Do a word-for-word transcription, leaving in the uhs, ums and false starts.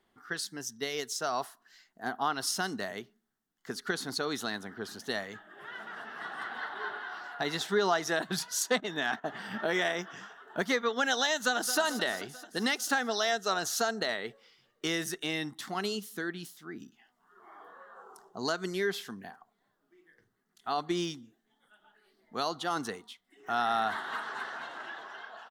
Christmas Day itself on a Sunday, because Christmas always lands on Christmas Day. I just realized that I was just saying that, okay? Okay, but when it lands on a Sunday, the next time it lands on a Sunday is in twenty thirty-three, eleven years from now. I'll be, well, John's age. Uh,